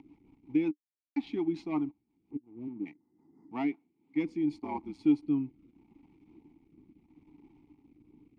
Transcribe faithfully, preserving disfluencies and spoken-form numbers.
Then last year we saw them in the run game, right? Getsy installed the system.